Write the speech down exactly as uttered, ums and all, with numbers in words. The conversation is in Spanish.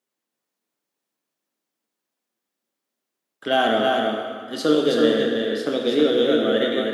Claro, claro. Eso es lo que, eso es lo que digo yo, el Madrid.